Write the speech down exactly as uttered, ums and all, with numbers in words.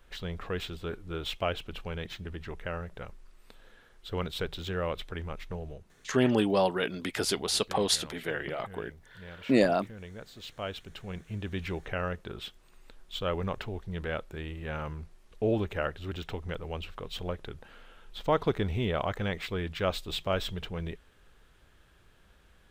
actually increases the, the space between each individual character. So when it's set to zero, it's pretty much normal. Extremely well written because it was supposed to be very awkward. Yeah. That's the space between individual characters. So we're not talking about the um, all the characters, we're just talking about the ones we've got selected. So if I click in here, I can actually adjust the spacing between the